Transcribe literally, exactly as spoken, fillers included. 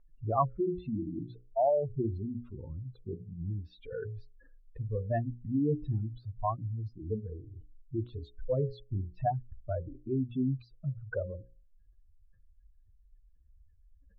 Yahoo to use all his influence with ministers to prevent any attempts upon his liberty, which has twice been attacked by the agents of government.